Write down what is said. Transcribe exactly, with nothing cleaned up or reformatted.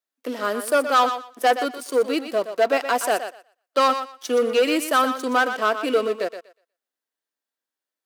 ल्हानसो गांव जातूंत सोबीत धबधबे आसात तो शृंगेरी सावन सुमार धा किलोमीटर.